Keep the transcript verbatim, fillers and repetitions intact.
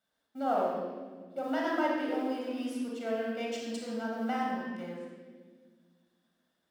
No, your manner might be only at ease which your engagement to another man would give.